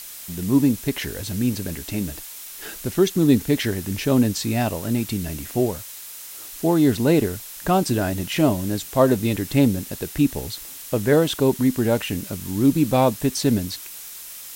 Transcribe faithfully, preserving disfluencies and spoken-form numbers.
the moving picture as a means of entertainment. The first moving picture had been shown in Seattle in eighteen ninety-four. Four years later, Considine had shown, as part of the entertainment at the People's, a Veriscope reproduction of Ruby Bob Fitzsimmons'